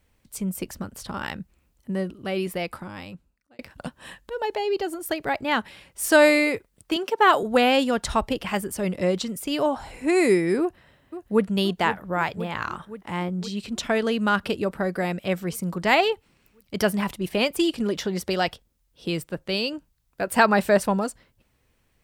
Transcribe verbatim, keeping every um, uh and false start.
it's in six months' time. And the lady's there crying, like, oh, but my baby doesn't sleep right now. So think about where your topic has its own urgency or who would need that right now. And you can totally market your program every single day. It doesn't have to be fancy. You can literally just be like, here's the thing. That's how my first one was.